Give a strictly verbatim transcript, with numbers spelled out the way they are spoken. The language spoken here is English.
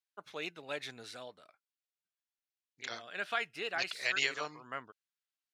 never played The Legend of Zelda. You yeah. know, and if I did, like I certainly any of don't them? remember.